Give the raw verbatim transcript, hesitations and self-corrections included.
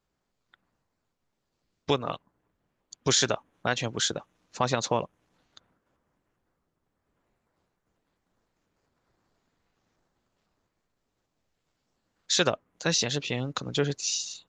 不能，不是的，完全不是的，方向错了。是的，它显示屏可能就是体